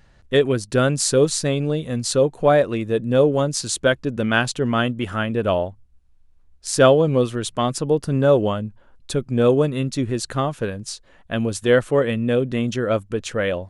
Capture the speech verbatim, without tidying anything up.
It was done so sanely and so quietly that no one suspected the mastermind behind it all. Selwyn was responsible to no one, took no one into his confidence, and was therefore in no danger of betrayal.